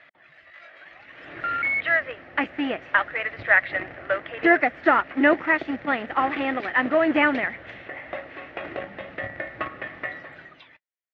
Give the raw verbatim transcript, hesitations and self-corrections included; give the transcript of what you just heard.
Jersey. I see it. I'll create a distraction. Locating... Durga, stop. No crashing planes. I'll handle it. I'm going down there.